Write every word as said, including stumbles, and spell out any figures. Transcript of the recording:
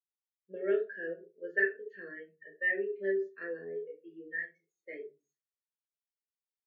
Morocco was at the time a very close ally of the United States.